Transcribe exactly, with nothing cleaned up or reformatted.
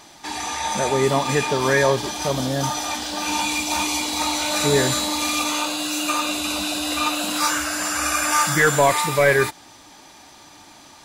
That way you don't hit the rails that's coming in here. Gearbox divider.